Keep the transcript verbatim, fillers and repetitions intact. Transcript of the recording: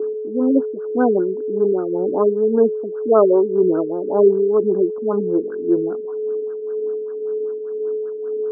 You missed a friend, you know it, or you missed a show, you know it, or you wouldn't have come here, you know it.